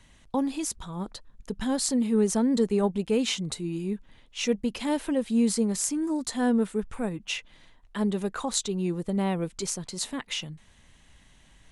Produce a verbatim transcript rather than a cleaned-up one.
On his part, the person who is under the obligation to you should be careful of using a single term of reproach and of accosting you with an air of dissatisfaction.